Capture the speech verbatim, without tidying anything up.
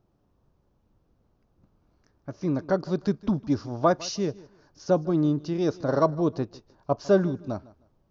Афина, как вы ты тупишь? Вообще с собой неинтересно работать абсолютно.